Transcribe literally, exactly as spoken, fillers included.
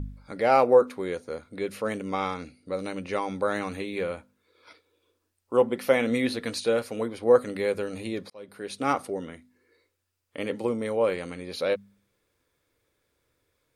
a guy I worked with, a good friend of mine by the name of John Brown. He, uh, real big fan of music and stuff, and we was working together, and he had played Chris Knight for me, and it blew me away. I mean, he just